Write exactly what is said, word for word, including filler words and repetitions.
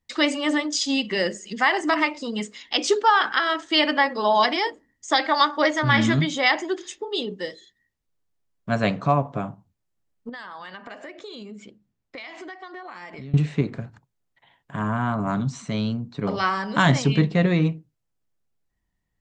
de coisinhas antigas, em várias barraquinhas. É tipo a, a Feira da Glória, só que é uma coisa mais de Hum. objeto do que de comida. Mas é em Copa? Não, é na Praça quinze, perto da E Candelária, onde fica? Ah, lá no centro. lá no Ah, eu super centro. quero ir.